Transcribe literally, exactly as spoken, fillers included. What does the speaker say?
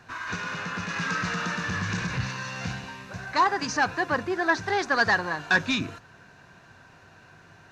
Cada dissabte a partir de les tres de la tarda. Aquí,